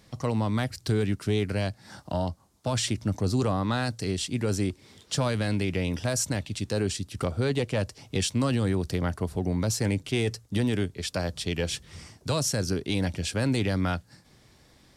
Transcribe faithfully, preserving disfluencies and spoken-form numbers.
alkalommal megtörjük végre a passiknak az uralmát, és igazi csaj vendégeink lesznek, kicsit erősítjük a hölgyeket, és nagyon jó témákról fogunk beszélni két gyönyörű és tehetséges dalszerző, énekes vendégemmel.